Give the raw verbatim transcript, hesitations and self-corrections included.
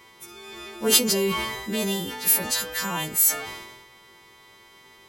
We can do many different kinds.